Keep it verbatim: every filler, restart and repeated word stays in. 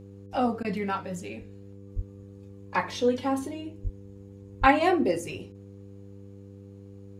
Oh, good, you're not busy. Actually, Cassidy, I am busy.